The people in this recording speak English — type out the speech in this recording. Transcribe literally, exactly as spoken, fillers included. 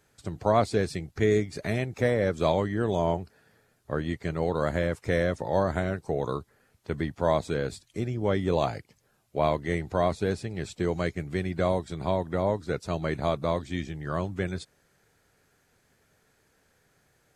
processing pigs and calves all year long, or you can order a half calf or a hind quarter to be processed any way you like. Wild Game Processing is still making Vinny dogs and hog dogs. That's homemade hot dogs using your own venison.